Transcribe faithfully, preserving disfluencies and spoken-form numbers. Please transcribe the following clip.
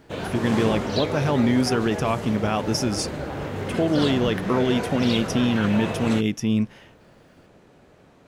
You're going to be like, what the hell news are everybody talking about? This is totally like early twenty eighteen or mid twenty eighteen.